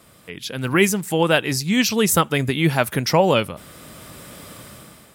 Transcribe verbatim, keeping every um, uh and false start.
And the reason for that is usually something that you have control over.